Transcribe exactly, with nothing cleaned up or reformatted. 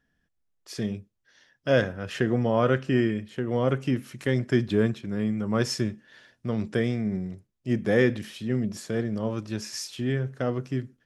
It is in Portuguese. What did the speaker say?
sim. É, chega uma hora que chega uma hora que fica entediante, né? Ainda mais se não tem ideia de filme, de série nova de assistir, acaba que